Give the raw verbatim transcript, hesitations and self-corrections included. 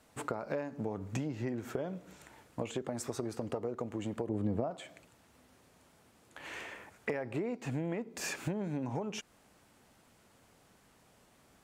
E, bo die Hilfe. Możecie Państwo sobie z tą tabelką później porównywać. Er geht mit hmm, Hund